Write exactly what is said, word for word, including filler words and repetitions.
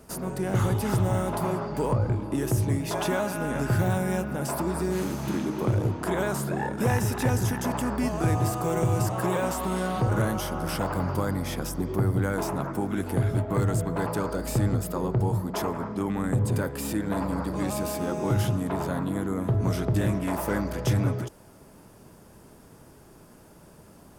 Я хоть и знаю твой боль. Если исчезну, я дыхаю я на студии, прилипаю к креслу. Я сейчас чуть-чуть убит, бэйби, скоро воскресну я. Раньше душа компании, сейчас не появляюсь на публике. Битбой разбогател так сильно, стало похуй, чё вы думаете. Так сильно не удивлюсь, если я больше не резонирую. Может, деньги и фейм причина.